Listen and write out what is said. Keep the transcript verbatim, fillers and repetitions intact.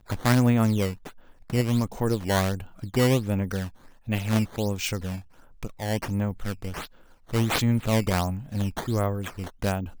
finally unyoked, gave him a quart of lard, a gill of vinegar, and a handful of sugar, but all to no purpose, for he soon fell down, and in two hours was dead.